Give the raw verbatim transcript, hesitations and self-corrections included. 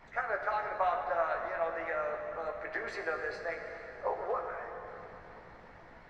Kind of talking about, uh, you know, the uh, uh, producing of this thing. Uh, what,